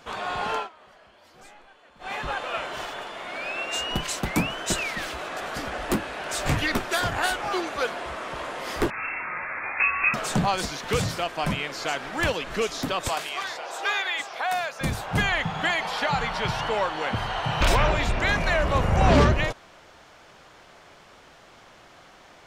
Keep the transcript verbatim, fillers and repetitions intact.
Oh, this is good stuff on the inside. Really good stuff on the inside. Vinny Paz is big, big shot he just scored with. Well, he's been there before. And